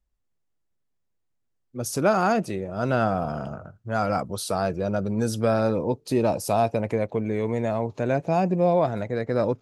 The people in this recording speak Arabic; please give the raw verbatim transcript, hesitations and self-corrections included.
بس لا عادي انا، لا لا بص عادي، انا بالنسبه لاوضتي لا، ساعات انا كده كل يومين او ثلاثه عادي بروح، انا كده كده